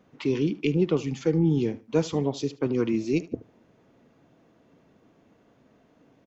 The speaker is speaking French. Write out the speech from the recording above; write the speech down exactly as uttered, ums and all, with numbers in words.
Terry est né dans une famille d'ascendance espagnole aisée.